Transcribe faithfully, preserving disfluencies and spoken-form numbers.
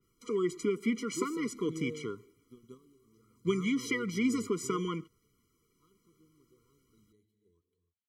stories to a future Sunday school teacher. When you share Jesus with someone,